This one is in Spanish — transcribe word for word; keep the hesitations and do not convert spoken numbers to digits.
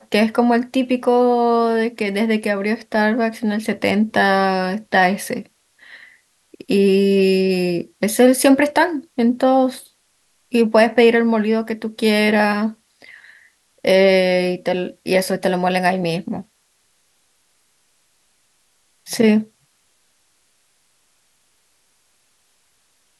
que es como el típico de que desde que abrió Starbucks en el setenta está ese. Y ese siempre están en todos. Y puedes pedir el molido que tú quieras, eh, y, te- y eso te lo muelen ahí mismo. Sí.